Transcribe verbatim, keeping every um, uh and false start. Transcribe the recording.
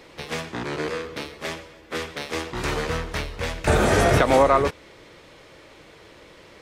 Siamo ora allo